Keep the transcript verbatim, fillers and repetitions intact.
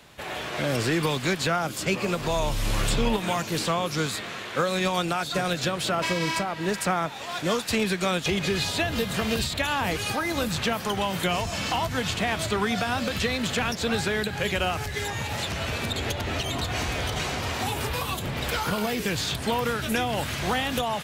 Yeah, Z-Bo, good job taking the ball to LaMarcus Aldridge early on, knocked down the jump shots on the top. And this time, those teams are going to... He descended from the sky. Freeland's jumper won't go. Aldridge taps the rebound, but James Johnson is there to pick it up. Calathes, floater, no. Randolph.